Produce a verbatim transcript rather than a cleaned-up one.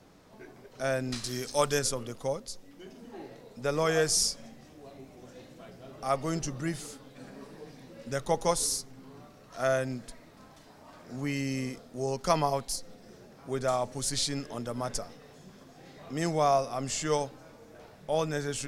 and the orders of the court. The lawyers are going to brief the caucus, and we will come out with our position on the matter. Meanwhile, I'm sure all necessary